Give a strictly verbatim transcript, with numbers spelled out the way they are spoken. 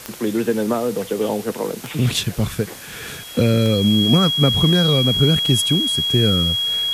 pour les deux M M A, donc il n'y a vraiment aucun problème. Ok, parfait. Euh, moi, ma, ma, première, ma première question, c'était... Euh,